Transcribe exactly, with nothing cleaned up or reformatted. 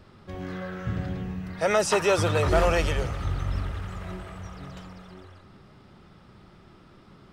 Hemen sedye hazırlayın. Ben oraya geliyorum.